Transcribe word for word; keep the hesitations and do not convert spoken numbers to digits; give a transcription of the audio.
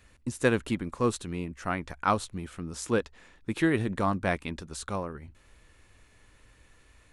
Instead of keeping close to me and trying to oust me from the slit, the curate had gone back into the scullery.